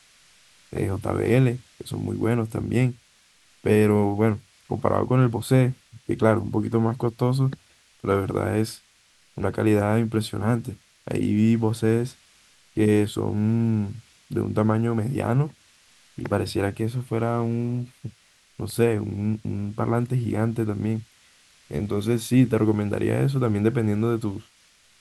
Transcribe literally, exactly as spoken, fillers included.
eh, J B L, que son muy buenos también. Pero bueno, comparado con el Bose, que claro, un poquito más costoso, la verdad es una calidad impresionante. Ahí vi Boses que son de un tamaño mediano y pareciera que eso fuera un, no sé, un, un parlante gigante también. Entonces sí, te recomendaría eso también dependiendo de tus,